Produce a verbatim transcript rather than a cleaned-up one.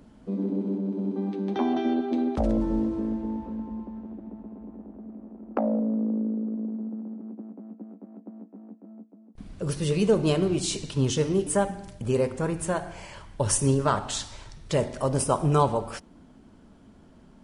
Gospođa Vida Ognjenović, književnica, direktorica, osnivač, čet, odnosno novog